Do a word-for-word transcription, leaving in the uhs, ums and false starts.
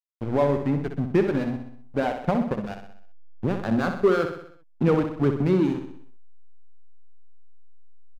as well as the interest and dividends that come from that. Yeah, and that's where, you know, with, with me,